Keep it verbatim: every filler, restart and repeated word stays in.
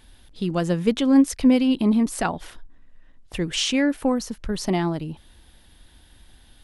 He was a vigilance committee in himself, through sheer force of personality.